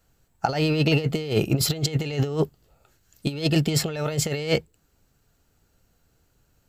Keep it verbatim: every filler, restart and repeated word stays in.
అలాగే ఈ వెహికల్కి అయితే ఇన్సూరెన్స్ అయితే లేదు. ఈ వెహికల్ తీసుకున్న ఎవరైనా సరే